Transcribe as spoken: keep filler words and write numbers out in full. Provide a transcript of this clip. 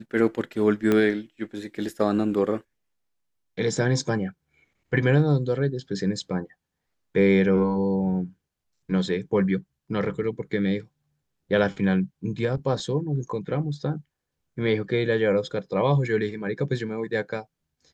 Pero ¿por qué volvió él? Yo pensé que él estaba en Andorra. Él estaba en España. Primero en Andorra y después en España. Pero no sé, volvió. No recuerdo por qué me dijo. Y a la final, un día pasó, nos encontramos, tan. Y me dijo que iba a llegar a buscar trabajo. Yo le dije, marica, pues yo me voy de acá.